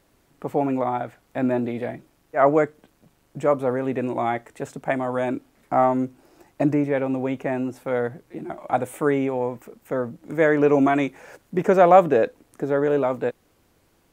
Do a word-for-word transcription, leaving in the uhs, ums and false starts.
performing live, and then DJing. Yeah, I worked jobs I really didn't like just to pay my rent, um, and D J'd on the weekends for, you know, either free or for very little money because I loved it, because I really loved it.